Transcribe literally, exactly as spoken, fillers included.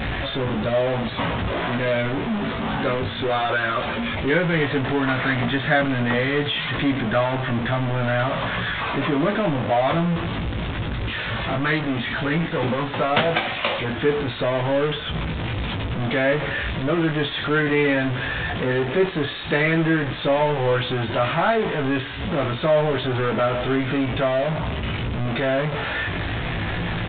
so the dogs, you know, don't slide out. The other thing that's important, I think, is just having an edge to keep the dog from tumbling out. If you look on the bottom, I made these cleats on both sides that fit the sawhorse. Okay, and those are just screwed in. And it fits the standard sawhorses. The height of this, of the sawhorses are about three feet tall. Okay.